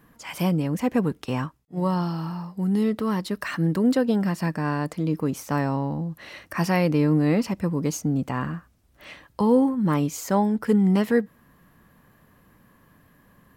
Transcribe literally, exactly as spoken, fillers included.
자세한 내용 살펴볼게요. 우와, 오늘도 아주 감동적인 가사가 들리고 있어요. 가사의 내용을 살펴보겠습니다. Oh, my song could never